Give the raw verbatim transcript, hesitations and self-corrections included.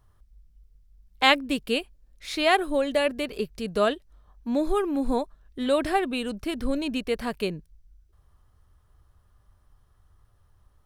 একদিকে শেয়ার হোল্ডারদের একটি দল মুহুর্মুহু লোঢার বিরুদ্ধে ধ্বনি দিতে থাকেন।